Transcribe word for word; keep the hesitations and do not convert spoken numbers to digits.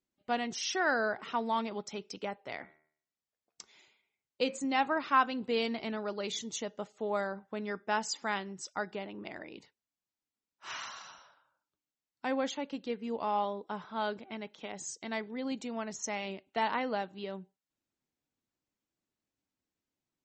but unsure how long it will take to get there. It's never having been in a relationship before when your best friends are getting married. I wish I could give you all a hug and a kiss, and I really do want to say that I love you.